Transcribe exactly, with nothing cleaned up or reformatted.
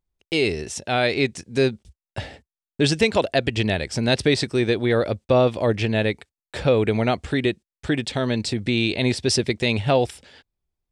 is. Uh, it the there's a thing called epigenetics, and that's basically that we are above our genetic code, and we're not prede- predetermined to be any specific thing, health,